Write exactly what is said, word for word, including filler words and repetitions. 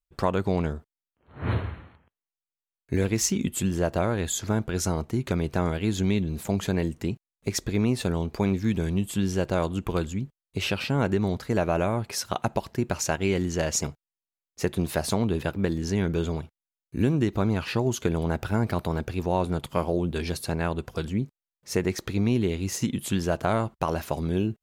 Product Owner. Le récit utilisateur est souvent présenté comme étant un résumé d'une fonctionnalité, exprimé selon le point de vue d'un utilisateur du produit et cherchant à démontrer la valeur qui sera apportée par sa réalisation. C'est une façon de verbaliser un besoin. L'une des premières choses que l'on apprend quand on apprivoise notre rôle de gestionnaire de produit, c'est d'exprimer les récits utilisateurs par la formule